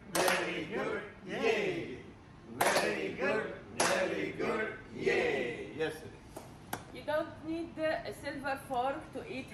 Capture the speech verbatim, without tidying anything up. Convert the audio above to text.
Very good. Yay. Very good. Very good. Yay. Yes. You don't need a silver fork to eat